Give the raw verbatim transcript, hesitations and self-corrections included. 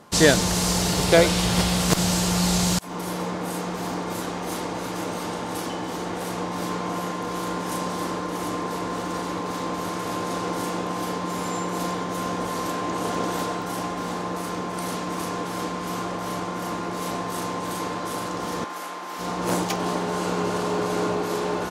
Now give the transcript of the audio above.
in. Okay?